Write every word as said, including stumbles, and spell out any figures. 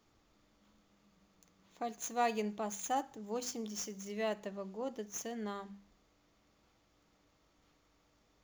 фольксваген пассат восемьдесят девятого года цена